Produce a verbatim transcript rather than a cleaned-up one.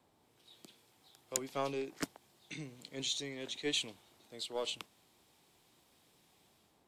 Hope you found it interesting and educational. Thanks for watching.